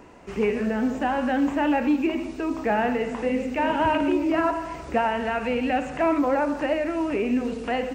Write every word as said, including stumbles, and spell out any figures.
Pero danza, danza la viguetto, cal estes caravilla, cal ave las camorantero y luz pet.